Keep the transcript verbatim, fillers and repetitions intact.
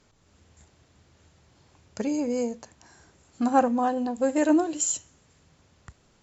привет нормально вы вернулись